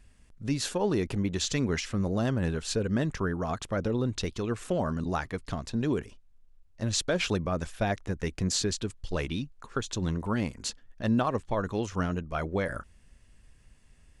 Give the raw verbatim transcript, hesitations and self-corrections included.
These folia can be distinguished from the laminate of sedimentary rocks by their lenticular form and lack of continuity, and especially by the fact that they consist of platy, crystalline grains, and not of particles rounded by wear.